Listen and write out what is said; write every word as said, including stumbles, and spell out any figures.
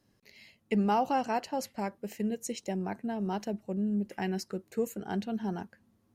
Im Maurer Rathauspark befindet sich der Magna-Mater-Brunnen mit einer Skulptur von Anton Hanak.